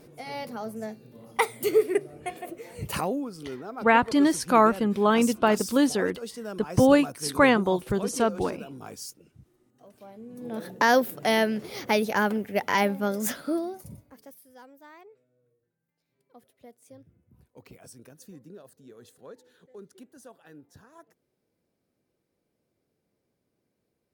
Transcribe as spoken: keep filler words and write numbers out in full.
Äh, Tausende. Wrapped in a scarf and blinded by the blizzard, the boy scrambled for the subway. Noch auf ähm, Heiligabend einfach so. Auf das Zusammensein. Auf die Plätzchen. Okay, also sind ganz viele Dinge, auf die ihr euch freut. Und gibt es auch einen Tag,